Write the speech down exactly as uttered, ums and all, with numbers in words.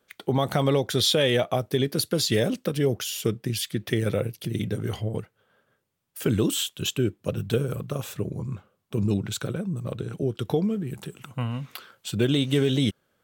Och man kan väl också säga att det är lite speciellt att vi också diskuterar ett krig där vi har förluster, stupade, döda från de nordiska länderna. Det återkommer vi till då. Mm. Så det ligger väl lite